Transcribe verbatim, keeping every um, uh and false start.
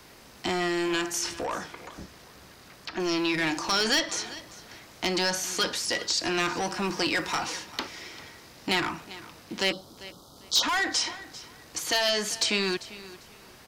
and that's four. And then you're going to close it and do a slip stitch, and that will complete your puff. Now, the chart says to